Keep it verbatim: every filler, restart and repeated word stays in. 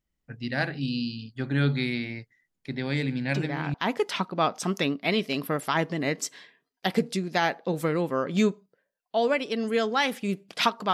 retirar y yo creo que, que te voy a eliminar do de that. mi... I could talk about something, anything for five minutes. I could do that over and over. You already in real life, you talk about